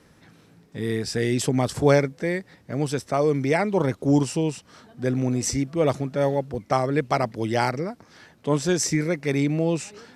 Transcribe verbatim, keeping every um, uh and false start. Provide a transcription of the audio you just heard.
eh, se hizo más fuerte. Hemos estado enviando recursos del municipio a la Junta de Agua Potable para apoyarla. Entonces sí requerimos